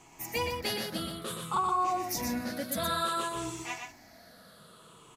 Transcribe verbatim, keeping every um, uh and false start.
all through the town.